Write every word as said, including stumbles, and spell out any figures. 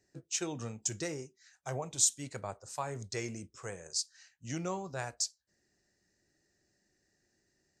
Children, today I want to speak about the five daily prayers. You know that